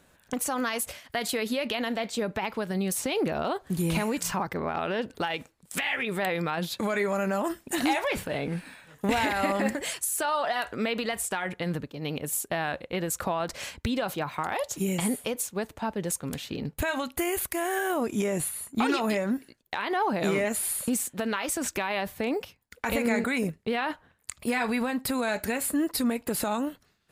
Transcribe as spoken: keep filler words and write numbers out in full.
It's so nice that you're here again and that you're back with a new single. Yeah. Can we talk about it? Like, very, very much. What do you want to know? Everything. Well, so uh, maybe let's start in the beginning. It's, uh, it is called Beat of Your Heart. Yes. And it's with Purple Disco Machine. Purple Disco. Yes. You oh, know you, him. I know him. Yes. He's the nicest guy, I think. I in, think I agree. Yeah. Yeah, we went to uh, Dresden to make the song.